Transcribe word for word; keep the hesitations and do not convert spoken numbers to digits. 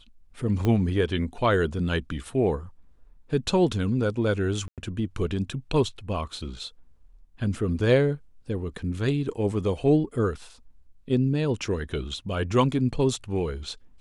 from whom he had inquired the night before, had told him that letters were to be put into post-boxes, and from there they were conveyed over the whole earth, in mail troikas by drunken post-boys,